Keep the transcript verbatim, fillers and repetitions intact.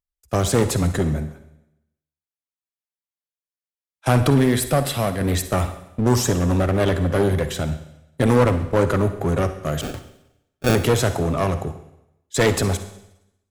seitsemänkymmentä. Hän tuli Stadshagenista bussilla numero neljäkymmentäyhdeksän ja nuorempi poika nukkui rattaissa. Oli kesäkuun alku, seitsemäs